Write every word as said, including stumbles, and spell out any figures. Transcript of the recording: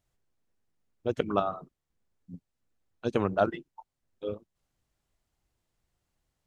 nói chung là nói chung là đã liên tục.